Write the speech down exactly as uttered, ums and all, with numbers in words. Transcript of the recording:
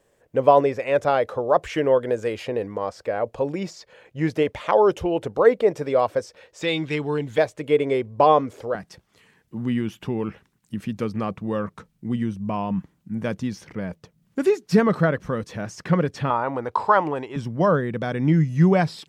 Navalny's anti-corruption organization in Moscow, police used a power tool to break into the office, saying they were investigating a bomb threat. We use tool. If it does not work, we use bomb. That is threat. But these democratic protests come at a time when the Kremlin is worried about a new U S